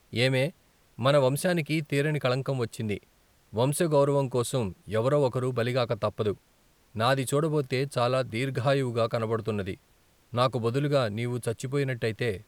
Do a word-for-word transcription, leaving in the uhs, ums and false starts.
ఏమే, మన వంశానికి తీరని కళంకం వచ్చింది. వంశగౌరవం కోసం ఎవరో ఒకరు బలిగాక తప్పదు. నాది చూడబోతే చాలా దీర్ఘాయువుగా కనబడుతున్నది. నాకు బదులుగా నీవు చచ్చిపోయినట్టయితే